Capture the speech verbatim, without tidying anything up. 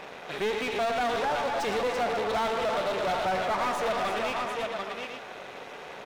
बेटी पैदा हो जाए तो चेहरे का जुगराल क्या बदल जाता है, कहाँ से अब मंगनी